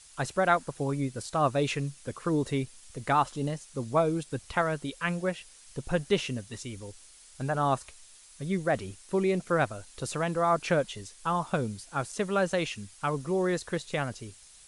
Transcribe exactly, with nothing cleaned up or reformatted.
I spread out before you the starvation, the cruelty, the ghastliness, the woes, the terror, the anguish, the perdition of this evil, and then ask, are you ready, fully and forever, to surrender our churches, our homes, our civilization, our glorious Christianity,